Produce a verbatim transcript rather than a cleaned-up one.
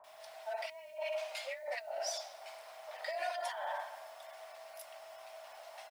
Okay, here it goes. Hakuna Matata.